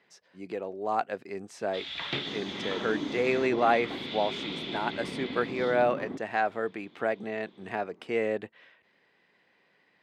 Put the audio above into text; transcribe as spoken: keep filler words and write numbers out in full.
You get a lot of insight into her daily life while she's not a superhero, and to have her be pregnant and have a kid